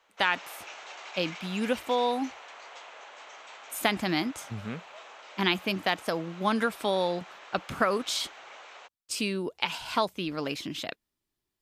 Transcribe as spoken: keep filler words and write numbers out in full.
that's a beautiful sentiment. Mm-hmm. And I think that's a wonderful approach to a healthy relationship.